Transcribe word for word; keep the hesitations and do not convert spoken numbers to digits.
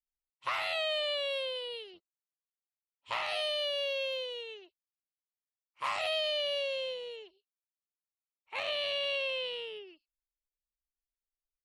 Hey! Hey! Hey! Hey!